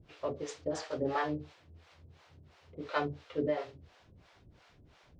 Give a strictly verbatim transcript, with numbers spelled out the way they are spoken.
or it's just for the money to come to them.